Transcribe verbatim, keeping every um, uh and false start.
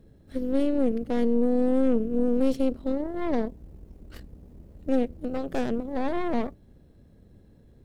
มันไม่เหมือนกันมึงมึงไม่ใช่พ่อเน็ตมันต้องการพ่อ